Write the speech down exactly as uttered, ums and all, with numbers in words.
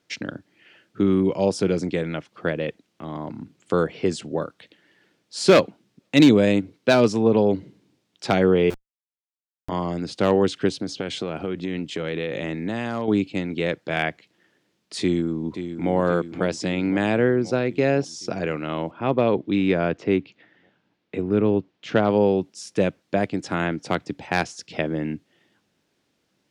who also doesn't get enough credit um, for his work. So, anyway, that was a little tirade on the Star Wars Christmas special. I hope you enjoyed it. And now we can get back to do, more do, pressing do, matters, I guess. I don't know. How about we uh, take a little travel step back in time, talk to past Kevin.